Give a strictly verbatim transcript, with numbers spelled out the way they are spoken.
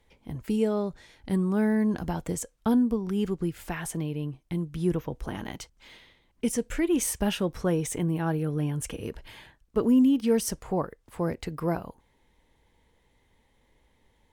and feel and learn about this unbelievably fascinating and beautiful planet. It's a pretty special place in the audio landscape, but we need your support for it to grow.